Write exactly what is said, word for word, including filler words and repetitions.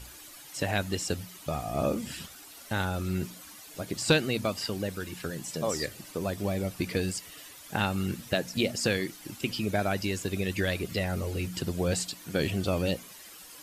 to have this above. Um, like it's certainly above celebrity, for instance. Oh yeah, but like way above because um, that's yeah. So thinking about ideas that are going to drag it down or lead to the worst versions of it.